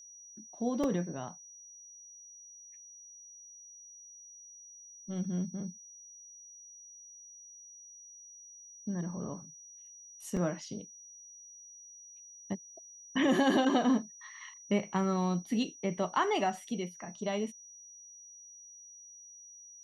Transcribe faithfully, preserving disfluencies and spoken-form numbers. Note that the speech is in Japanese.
行動力が。うんうんうん。なるほど。素晴らしい。え、あの、次、えっと、雨が好きですか嫌いですか？